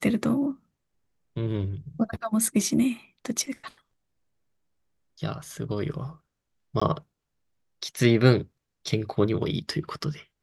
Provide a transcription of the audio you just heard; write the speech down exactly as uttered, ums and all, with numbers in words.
ってると思う。うん。お腹もすくしね、途中から。いや、すごいわ。まあ、きつい分、健康にもいいということで。